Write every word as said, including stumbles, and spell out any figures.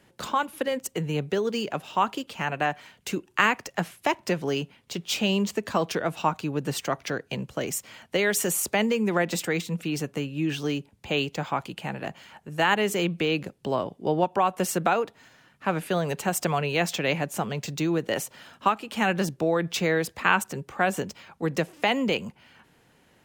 confidence in the ability of Hockey Canada to act effectively to change the culture of hockey with the structure in place. They are suspending the registration fees that they usually pay to Hockey Canada. That is a big blow. Well, what brought this about? I have a feeling the testimony yesterday had something to do with this. Hockey Canada's board chairs, past and present, were defending